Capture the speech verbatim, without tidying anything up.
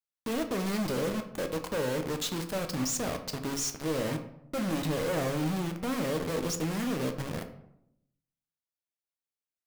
The apprehended that the cold, which he felt himself to be severe, had made her ill, and he inquired what was the matter with her.